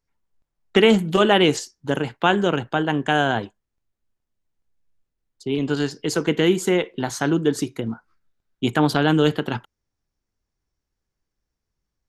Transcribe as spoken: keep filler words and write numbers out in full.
tres dólares de respaldo respaldan cada D A I. ¿Sí? Entonces, eso que te dice la salud del sistema. Y estamos hablando de esta transparencia.